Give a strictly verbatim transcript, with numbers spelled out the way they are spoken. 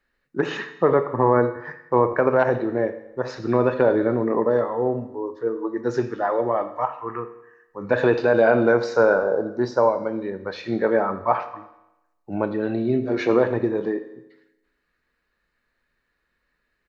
لسه بقول لك، هو ال- هو كان رايح اليونان بيحسب ان هو داخل على اليونان وإنه رايح يعوم وفي- ونازل بالعوامة على البحر وله- والداخل تلاقي العيال لابسه البسه وعمال ماشيين جري على البحر. هم اليونانيين بقوا شبهنا كده ليه؟